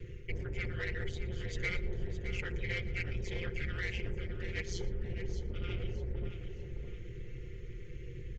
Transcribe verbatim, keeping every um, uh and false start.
For generators, he's got he's constructed a solar generation for the race.